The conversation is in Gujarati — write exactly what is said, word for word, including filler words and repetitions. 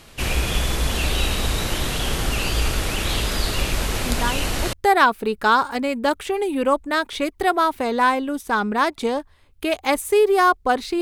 ઉત્તર આફ્રિકા અને દક્ષિણ યુરોપના ક્ષેત્રમાં ફેલાયેલું સામ્રાજ્ય કે એસ્સિરિયા પર્શિયા